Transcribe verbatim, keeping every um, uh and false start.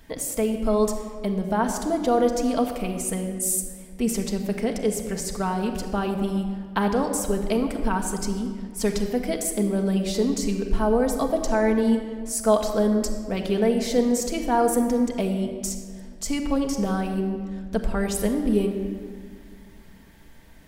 Stapled in the vast majority of cases. The certificate is prescribed by the Adults with Incapacity Certificates in Relation to Powers of Attorney Scotland Regulations two thousand eight. two point nine. The person being